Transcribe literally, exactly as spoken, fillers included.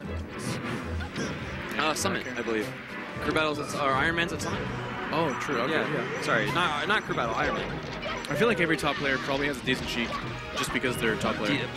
Uh, Summit, okay. I believe. Crew battles or Iron Man's at Summit. Oh, true. Okay. Yeah, yeah. Sorry, not not crew battle. Iron Man. I feel like every top player probably has a decent Sheik, just because they're top player.